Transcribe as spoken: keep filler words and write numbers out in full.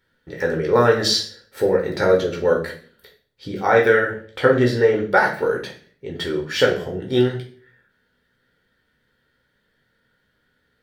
enemy lines for intelligence work, he either turned his name backward into Shen Hongying,